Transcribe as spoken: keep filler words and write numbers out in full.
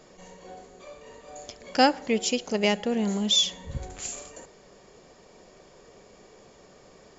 как включить клавиатуру и мышь